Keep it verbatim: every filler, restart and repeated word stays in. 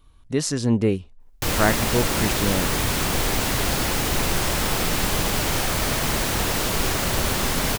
This is indeed practical Christianity.